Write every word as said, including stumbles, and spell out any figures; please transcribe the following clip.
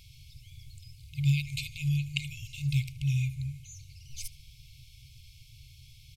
Die beiden Kinder wollten lieber unentdeckt bleiben.